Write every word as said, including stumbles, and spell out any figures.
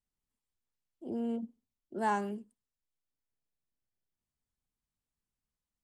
Ừ, vâng.